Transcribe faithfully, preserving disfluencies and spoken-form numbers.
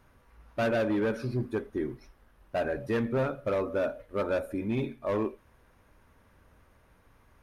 per a diversos objectius, per exemple per al de redefinir el